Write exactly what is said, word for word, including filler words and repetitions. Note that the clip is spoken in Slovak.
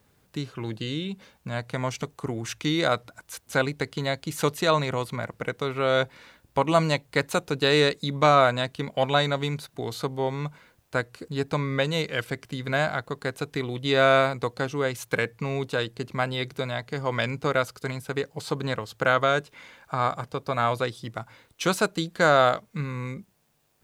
tých ľudí, nejaké možno krúžky a celý taký nejaký sociálny rozmer, pretože podľa mňa, keď sa to deje iba nejakým onlineovým spôsobom, tak je to menej efektívne, ako keď sa tí ľudia dokážu aj stretnúť, aj keď má niekto nejakého mentora, s ktorým sa vie osobne rozprávať a, a toto naozaj chýba. Čo sa týka mm,